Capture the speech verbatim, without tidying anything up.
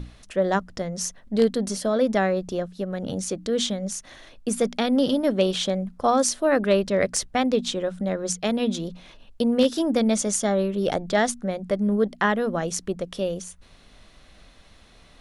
reluctance due to the solidarity of human institutions is that any innovation calls for a greater expenditure of nervous energy in making the necessary readjustment than would otherwise be the case.